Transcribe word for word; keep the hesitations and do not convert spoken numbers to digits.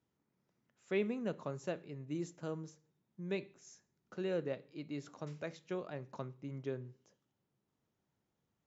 Framing the concept in these terms makes clear that it is contextual and contingent.